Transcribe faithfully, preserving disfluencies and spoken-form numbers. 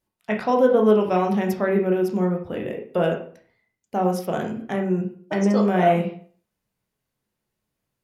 I called it a little Valentine's party, but it was more of a play date, but that was fun. I'm I'm That's in still fun. my